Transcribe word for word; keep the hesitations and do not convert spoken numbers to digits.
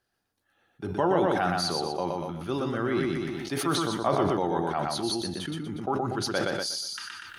The Borough Council of Ville Marie differs from other borough councils in two important respects.